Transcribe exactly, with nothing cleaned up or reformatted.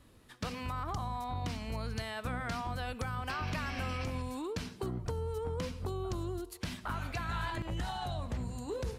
but my home was never on the ground. I've got no roots, I've got no roots.